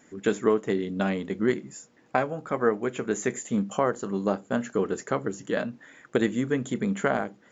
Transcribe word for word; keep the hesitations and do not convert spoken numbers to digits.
which is rotating ninety degrees. I won't cover which of the sixteen parts of the left ventricle this covers again, but if you've been keeping track,